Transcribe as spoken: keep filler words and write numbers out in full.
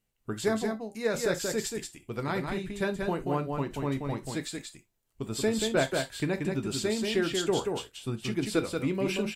For example, E S X six sixty with an I P ten dot one dot twenty dot six sixty with the same specs connected to the same shared storage so that you can set up vMotion,